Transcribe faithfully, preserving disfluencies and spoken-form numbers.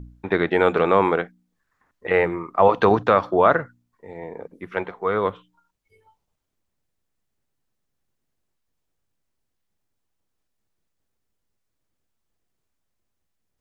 gente que tiene otro nombre. Em, ¿a vos te gusta jugar eh, diferentes juegos?